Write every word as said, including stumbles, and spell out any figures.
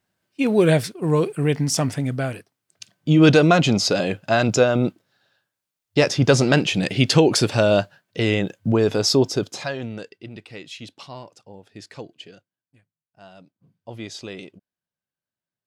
he would have wrote, written something about it. You would imagine so, and um, yet he doesn't mention it. He talks of her in with a sort of tone that indicates she's part of his culture. Yeah. Um, obviously,